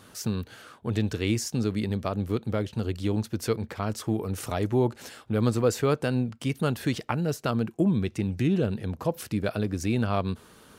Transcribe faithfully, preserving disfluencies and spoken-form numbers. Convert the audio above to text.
und in Dresden sowie in den baden-württembergischen Regierungsbezirken Karlsruhe und Freiburg. Und wenn man sowas hört, dann geht man natürlich anders damit um, mit den Bildern im Kopf, die wir alle gesehen haben.